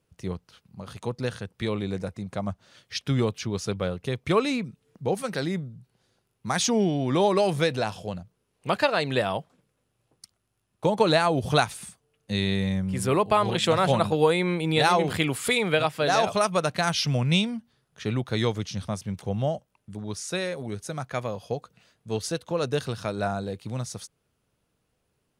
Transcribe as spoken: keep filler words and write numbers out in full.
מרחיקות לכת, פיולי לדעתי עם כמה שטויות שהוא עושה בהרכב. פיולי באופן כללי משהו לא, לא עובד לאחרונה. מה קרה עם לאו? קודם כל לאו הוחלף. כי זו לא פעם ראשונה שאנחנו רואים עניינים עם חילופים ורפאל לאו. לאו הוחלף בדקה ה-שמונים, כשלוקה יוביץ' נכנס במקומו, והוא עושה, הוא יוצא מהקו הרחוק, ועושה את כל הדרך לכיוון הספסל.